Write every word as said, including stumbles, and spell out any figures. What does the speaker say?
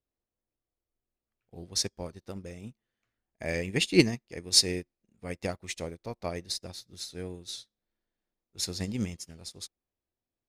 Ou você pode também é, investir, né? Que aí você vai ter a custódia total aí dos, das, dos, seus, dos seus rendimentos, né? Das suas